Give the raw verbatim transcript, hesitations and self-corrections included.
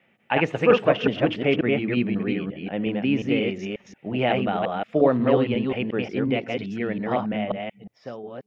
I guess the first question is, which paper do you even read? I mean, these days, we have about four million papers indexed a year in PubMed. So